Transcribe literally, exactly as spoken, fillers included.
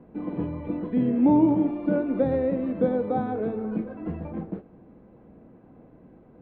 Die moeten wij bewaren.